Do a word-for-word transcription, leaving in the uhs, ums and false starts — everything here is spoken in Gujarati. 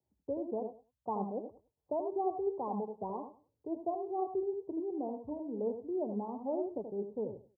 તેજસ કામુક, સમજાતી કામુકતા કે સમજાતી સ્ત્રી મૈથુન લેસ્બિયનમાં હોઈ શકે છે.